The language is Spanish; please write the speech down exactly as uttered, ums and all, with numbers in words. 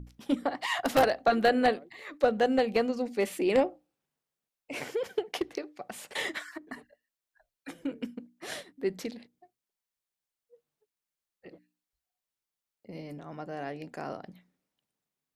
Para, para andar, nal- para andar nalgueando a tus vecinos. ¿Qué te pasa? De Chile. Eh, no, matar a alguien cada dos años.